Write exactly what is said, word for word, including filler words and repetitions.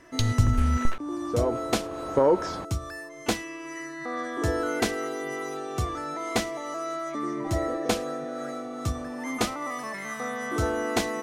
So, folks,